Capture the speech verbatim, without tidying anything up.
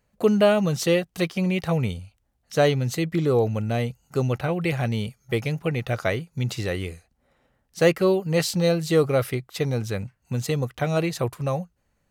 कुंडा मोनसे ट्रेकिंनि थावनि, जाय मोनसे बिलोआव मोन्नाय गोमोथाव देहानि बेगेंफोरनि थाखाय मिन्थिजायो, जायखौ नेशनेल जिअ'ग्राफिक चेनेलजों मोनसे मोख्थाङारि सावथुनाव